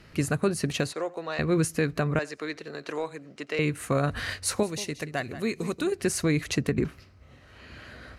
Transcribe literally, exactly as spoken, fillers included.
який знаходиться під час уроку, має вивести там в разі повітряної тривоги дітей в сховище і так далі. Ви готуєте своїх вчителів?